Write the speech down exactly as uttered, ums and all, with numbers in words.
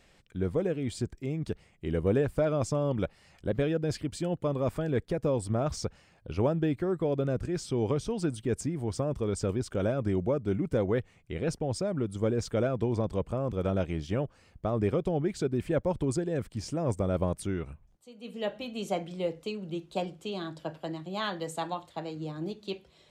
le volet Réussite Incorporée et le volet Faire ensemble. La période d'inscription prendra fin le quatorze mars. Joanne Baker, coordonnatrice aux ressources éducatives au Centre de services scolaires des Hauts-Bois de l'Outaouais et responsable du volet scolaire d'Ose entreprendre dans la région, parle des retombées que ce défi apporte aux élèves qui se lancent dans l'aventure. C'est développer des habiletés ou des qualités entrepreneuriales, de savoir travailler en équipe,